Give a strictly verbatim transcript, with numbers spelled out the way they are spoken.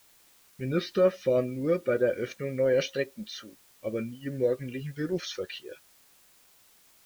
Minister fahren nur bei der Eröffnung neuer Strecken zu, aber nie im morgendlichen Berufsverkehr.